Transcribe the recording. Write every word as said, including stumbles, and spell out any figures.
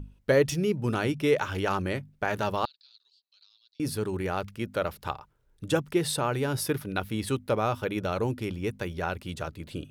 پیٹھنی بُنائی کے احیاء میں پیداوار کا رخ برآمدی ضروریات کی طرف تھا جبکہ ساڑیاں صرف نفیس الطبع خریداروں کے لیے تیار کی جاتی تھیں۔